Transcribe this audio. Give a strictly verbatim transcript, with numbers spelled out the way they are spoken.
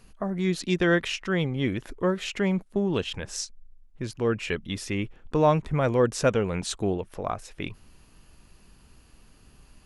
argues either extreme youth or extreme foolishness. His lordship, you see, belonged to my Lord Sutherland's school of philosophy.